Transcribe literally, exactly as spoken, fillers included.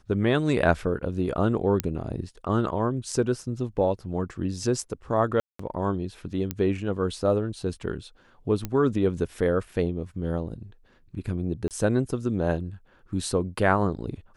The manly effort of the unorganized, unarmed citizens of Baltimore to resist the progress of armies for the invasion of our Southern sisters was worthy of the fair fame of Maryland, becoming the descendants of the men who so gallantly